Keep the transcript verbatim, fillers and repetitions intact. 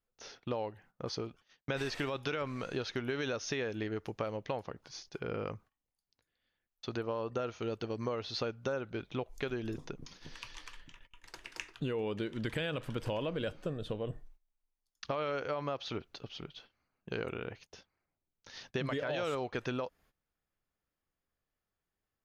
lag. Alltså, men det skulle vara dröm. Jag skulle vilja se Liverpool på hemmaplan faktiskt. Så det var därför att det var Merseyside derby lockade ju lite. Jo, du, du kan gärna få betala biljetten i så fall. Ja, ja, ja men absolut, absolut. Jag gör det direkt. Det man det kan göra är åka till la-